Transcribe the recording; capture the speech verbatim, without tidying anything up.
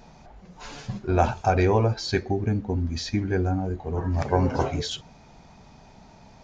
Las areolas se cubren con visible lana de color marrón rojizo.